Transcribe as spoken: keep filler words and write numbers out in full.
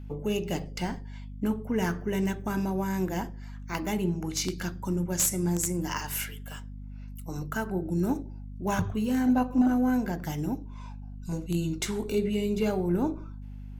okwegatta n'okulaakulana kw'amawanga agali mu bukiikakkono bwa Ssemazinga Africa. Omukago guno gwakuyamba ku mawanga gano mu bintu eby'enjawulo